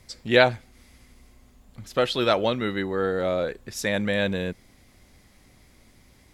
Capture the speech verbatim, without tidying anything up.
Yeah. Especially that one movie where uh, Sandman and